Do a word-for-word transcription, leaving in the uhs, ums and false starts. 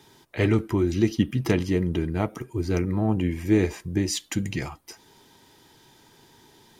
Elle oppose l'équipe italienne de Naples aux Allemands du VfB Stuttgart.